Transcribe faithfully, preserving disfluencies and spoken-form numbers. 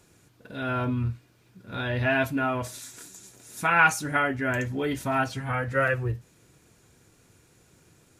Um, I have now a f faster hard drive, way faster hard drive with